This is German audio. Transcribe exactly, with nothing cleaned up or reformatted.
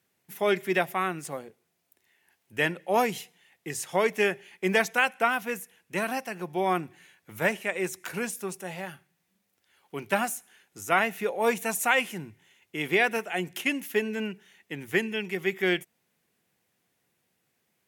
Volk widerfahren soll. Denn euch ist heute in der Stadt Davids der Retter geboren, welcher ist Christus der Herr. Und das sei für euch das Zeichen. Ihr werdet ein Kind finden, in Windeln gewickelt